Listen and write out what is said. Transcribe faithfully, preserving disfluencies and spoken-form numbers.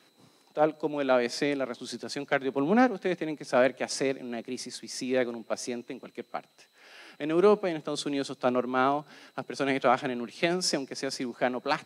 tal como el A B C, la resucitación cardiopulmonar, ustedes tienen que saber qué hacer en una crisis suicida con un paciente en cualquier parte. En Europa y en Estados Unidos eso está normado. Las personas que trabajan en urgencia, aunque sea cirujano plástico,